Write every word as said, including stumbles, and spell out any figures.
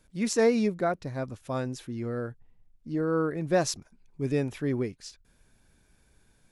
You say you've got to have the funds for your, your investment within three weeks.